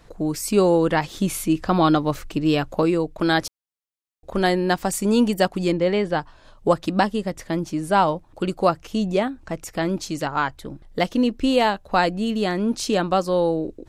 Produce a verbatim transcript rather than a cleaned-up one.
sio rahisi kama wanavyofikiria. Kwa hiyo kuna kuna nafasi nyingi za kujiendeleza wakibaki katika nchi zao kuliko wakija katika nchi za watu. Lakini pia kwa ajili ya nchi ambazo